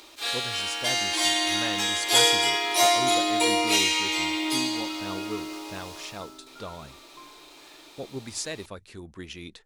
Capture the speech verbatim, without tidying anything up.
God has established it, and man discusses it, for over every door is written, do what thou wilt, thou shalt die. What will be said if I kill Brigitte?